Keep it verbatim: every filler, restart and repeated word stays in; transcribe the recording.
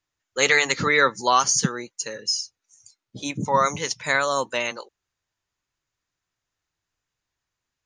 Later in the career of Los Cerritos, he formed his parallel band.